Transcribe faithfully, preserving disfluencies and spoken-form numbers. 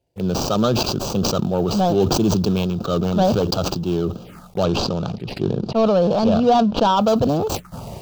in the summer, just to sync up more with right. school, because it is a demanding program. Right. It's very tough to do while you're still an active student. Totally. And yeah. do you have job openings?